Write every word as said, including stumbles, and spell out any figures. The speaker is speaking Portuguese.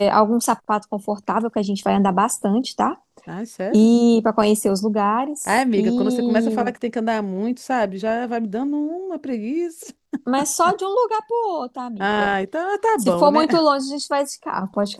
algum sapato confortável que a gente vai andar bastante, tá? Ah, sério? E para conhecer os lugares. Ai, amiga, quando você começa a falar E que tem que andar muito, sabe? Já vai me dando uma preguiça. mas só de um lugar pro outro, amiga. Ah, então tá Se bom, for né? muito longe, a gente vai de carro, pode